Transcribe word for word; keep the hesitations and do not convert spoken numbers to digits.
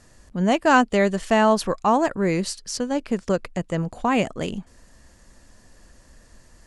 When they got there, the fowls were all at roost, so they could look at them quietly.